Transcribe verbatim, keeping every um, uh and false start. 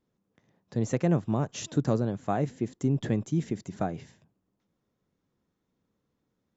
twenty second of March two thousand and five, fifteen twenty fifty five